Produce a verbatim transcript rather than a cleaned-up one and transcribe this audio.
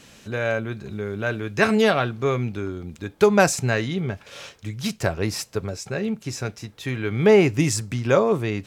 La, le, le, la, le dernier album de, de Thomas Naïm, du guitariste Thomas Naïm, qui s'intitule May This Be Love, et